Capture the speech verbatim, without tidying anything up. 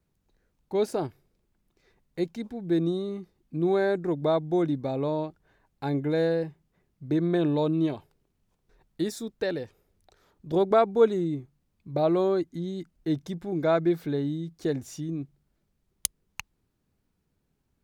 Kosa ekipu beni nue drogba boli ballon anglais be melonier isu tele. Drogba boli ballon i ekipu nga be flɛi chelsea.